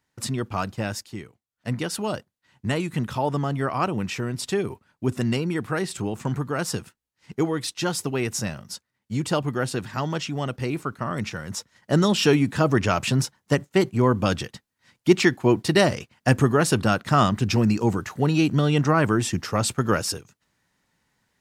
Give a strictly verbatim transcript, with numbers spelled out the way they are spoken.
That's in your podcast queue. And guess what? Now you can call them on your auto insurance too with the Name Your Price tool from Progressive. It works just the way it sounds. You tell Progressive how much you want to pay for car insurance, and they'll show you coverage options that fit your budget. Get your quote today at Progressive dot com to join the over twenty-eight million drivers who trust Progressive.